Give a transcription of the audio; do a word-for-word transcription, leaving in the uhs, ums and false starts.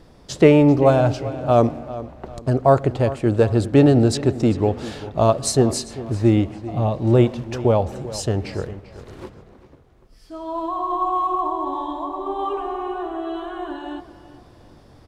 stained glass um, and architecture that has been in this cathedral uh, since the uh, late twelfth century.